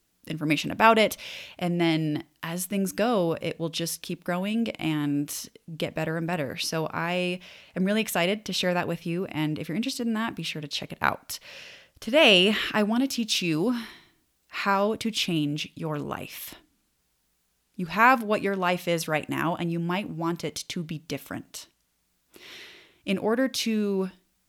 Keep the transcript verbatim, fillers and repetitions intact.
information about it. And then as things go, it will just keep growing and get better and better. So I am really excited to share that with you. And if you're interested in that, be sure to check it out. Today, I want to teach you how to change your life. You have what your life is right now, and you might want it to be different. In order to